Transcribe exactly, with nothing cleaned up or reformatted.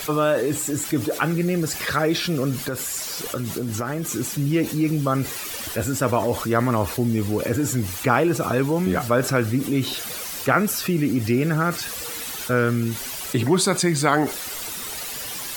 Aber es, es gibt angenehmes Kreischen und das und, und seins ist mir irgendwann, das ist aber auch Jammern auf hohem Niveau. Es ist ein geiles Album, ja. weil es halt wirklich ganz viele Ideen hat. Ähm, ich muss tatsächlich sagen,